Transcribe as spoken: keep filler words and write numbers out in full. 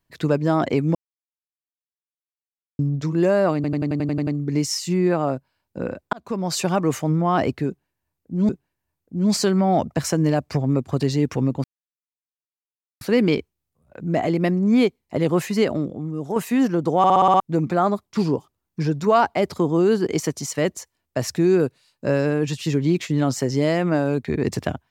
que tout va bien. Et moi, une douleur, une, une, une blessure euh, incommensurable au fond de moi, et que non, non seulement personne n'est là pour me protéger, pour me consoler, mais, mais elle est même niée, elle est refusée. On, on me refuse le droit de me plaindre toujours. Je dois être heureuse et satisfaite parce que euh, je suis jolie, que je suis née dans le seizième, euh, que, et cetera.